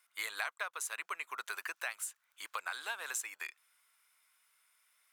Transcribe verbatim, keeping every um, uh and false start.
என் லேப்டாப்பை சரி பண்ணி கொடுத்ததுக்கு தேங்க்ஸ். இப்ப நல்லா வேலை செய்யுது.